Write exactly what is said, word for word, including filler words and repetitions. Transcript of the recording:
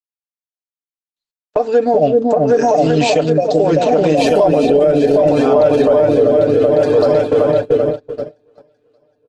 Pas vraiment, pas vraiment, il ne cherche pas trop et tout, mais il cherche pas, moi, ouais, les femmes, on est, ouais, les femmes,